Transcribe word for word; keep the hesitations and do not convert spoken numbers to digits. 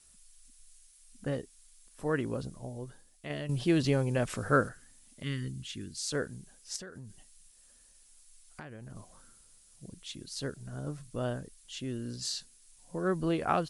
that forty wasn't old, and he was young enough for her, and she was certain, certain, I don't know what she was certain of, but she was horribly obstinate.